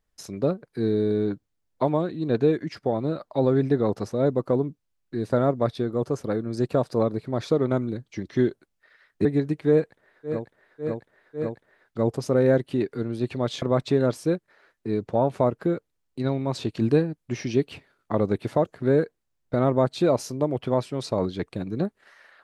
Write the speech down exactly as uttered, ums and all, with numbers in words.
aslında. Ee, ama yine de üç puanı alabildi Galatasaray. Bakalım e, Fenerbahçe ve Galatasaray önümüzdeki haftalardaki maçlar önemli. çünkü girdik ve ve, ve, ve Galatasaray eğer ki önümüzdeki maçlar Bahçe yenerse e, puan farkı inanılmaz şekilde düşecek, aradaki fark, ve Fenerbahçe aslında motivasyon sağlayacak kendine.